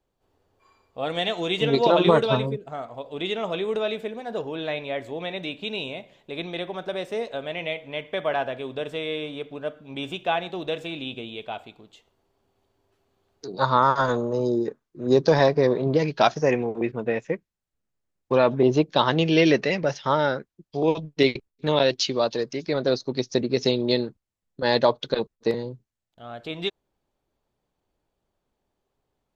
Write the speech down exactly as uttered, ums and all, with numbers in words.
और मैंने ओरिजिनल वो विक्रम हॉलीवुड वाली पठान। फिल्म, हाँ ओरिजिनल हॉलीवुड वाली फिल्म है ना, द होल नाइन यार्ड्स, वो मैंने देखी नहीं है, लेकिन मेरे को मतलब ऐसे अ, मैंने नेट नेट पे पढ़ा था कि उधर से ये पूरा बेसिक कहानी तो उधर से ही ली गई है काफ़ी कुछ। हाँ नहीं, ये तो है कि इंडिया की काफी सारी मूवीज मतलब ऐसे पूरा बेसिक कहानी ले लेते हैं बस। हाँ, वो देखने वाली अच्छी बात रहती है कि मतलब उसको किस तरीके से इंडियन में अडॉप्ट करते हैं। चेंजेस